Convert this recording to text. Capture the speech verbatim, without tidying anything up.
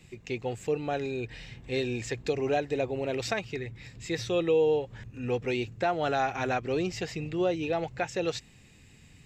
que conforma el, el sector rural de la comuna de Los Ángeles. Si eso lo, lo proyectamos a la, a la provincia, sin duda llegamos casi a los